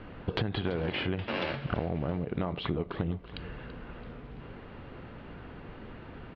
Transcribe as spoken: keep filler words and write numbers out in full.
attend to that actually. I won't mind. No, I'm still clean.